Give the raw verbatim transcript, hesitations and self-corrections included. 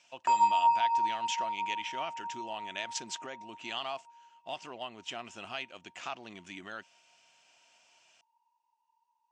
Welcome uh, back to the Armstrong and Getty Show. After too long an absence, Greg Lukianoff, author along with Jonathan Haidt of The Coddling of the American